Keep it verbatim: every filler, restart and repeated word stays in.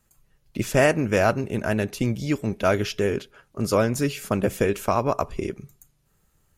Die Fäden werden in einer Tingierung dargestellt und sollen sich von der Feldfarbe abheben.